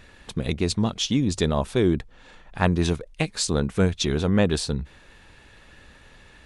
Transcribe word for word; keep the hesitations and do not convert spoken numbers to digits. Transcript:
Nutmeg is much used in our food and is of excellent virtue as a medicine.